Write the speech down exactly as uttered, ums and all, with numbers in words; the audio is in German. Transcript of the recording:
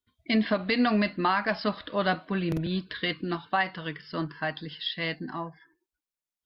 In Verbindung mit Magersucht oder Bulimie treten noch weitere gesundheitliche Schäden auf.